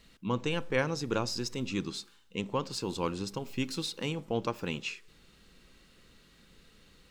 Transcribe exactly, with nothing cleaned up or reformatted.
Mantenha pernas e braços estendidos, enquanto seus olhos estão fixos em um ponto à frente.